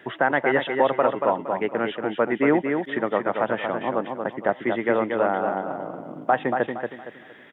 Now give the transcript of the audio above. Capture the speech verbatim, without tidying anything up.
Postant aquell esport per a tothom, aquell que no és competitiu, sinó que el que fa és això, no? Doncs l'activitat física de baixa intensitat.